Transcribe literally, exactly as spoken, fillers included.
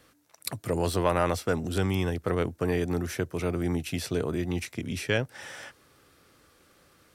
provozovaná na svém území, nejprve úplně jednoduše pořadovými čísly od jedničky výše.